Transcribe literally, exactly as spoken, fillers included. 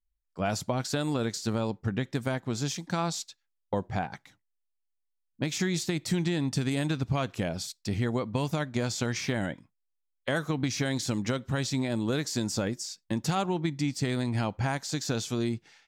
Glassbox Analytics developed Predictive Acquisition Cost, or P A C. Make sure you stay tuned in to the end of the podcast to hear what both our guests are sharing. Eric will be sharing some drug pricing analytics insights, and Todd will be detailing how P A C successfully